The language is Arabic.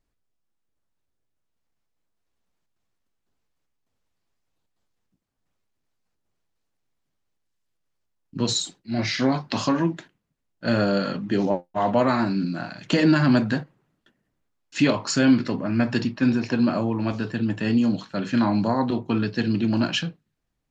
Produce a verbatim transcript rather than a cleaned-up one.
بص، مشروع التخرج آه بيبقى عبارة عن كأنها مادة. في أقسام بتبقى المادة دي بتنزل ترم أول ومادة ترم تاني ومختلفين عن بعض، وكل ترم ليه مناقشة.